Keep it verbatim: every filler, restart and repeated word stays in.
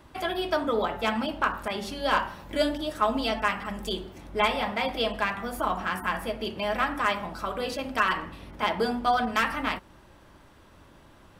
เจ้าหน้าที่ตำรวจยังไม่ปักใจเชื่อเรื่องที่เขามีอาการทางจิตและยังได้เตรียมการทดสอบหาสารเสพติดในร่างกายของเขาด้วยเช่นกันแต่เบื้องต้นณขณะ